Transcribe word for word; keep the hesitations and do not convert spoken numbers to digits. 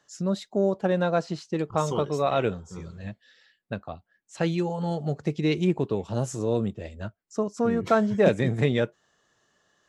素の思考を垂れ流ししてる感覚があるんですよね。なんか採用の目的でいいことを話すぞみたいな、そう、そういう感じでは全然やっ